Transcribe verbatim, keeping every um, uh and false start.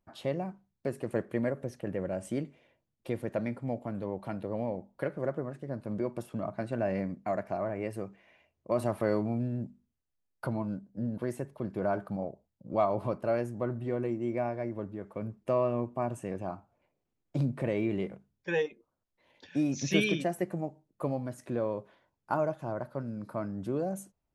Coachella, pues que fue primero pues que el de Brasil, que fue también como cuando cantó como, creo que fue la primera vez que cantó en vivo pues su nueva canción, la de Abracadabra y eso. O sea, fue un como un, un reset cultural, como wow, otra vez volvió Lady Gaga y volvió con todo, parce, o sea, increíble. Cre- ¿Y tú Sí, escuchaste cómo, cómo mezcló Abracadabra con, con Judas?